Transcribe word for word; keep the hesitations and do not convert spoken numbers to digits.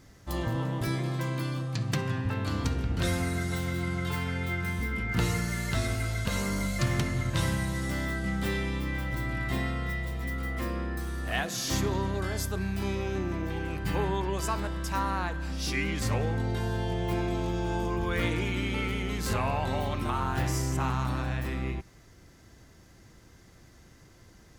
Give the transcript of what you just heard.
As sure as the moon pulls on the tide, she's always on my side.